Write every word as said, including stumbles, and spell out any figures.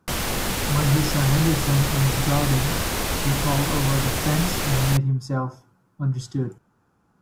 When he saw Henderson and was guarded, he crawled over the fence and made himself understood.